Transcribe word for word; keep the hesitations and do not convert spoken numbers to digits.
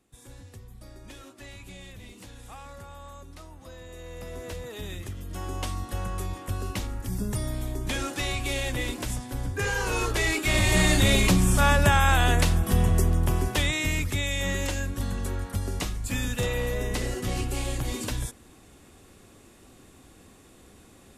New beginnings are on the way. New beginnings, new beginnings. My life begins today.